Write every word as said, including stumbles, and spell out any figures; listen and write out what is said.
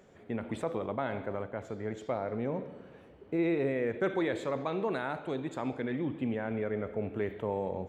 viene acquistato dalla banca, dalla Cassa di Risparmio, e per poi essere abbandonato, e diciamo che negli ultimi anni era in completo